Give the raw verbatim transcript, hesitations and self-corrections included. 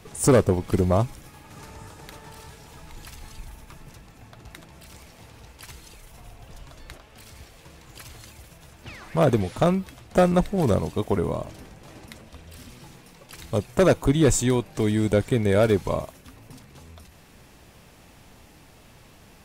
空飛ぶ車。まあでも簡単な方なのか、これは。まあ、ただクリアしようというだけであれば、